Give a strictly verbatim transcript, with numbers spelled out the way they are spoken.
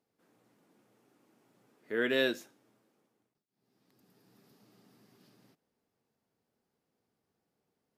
Here it is.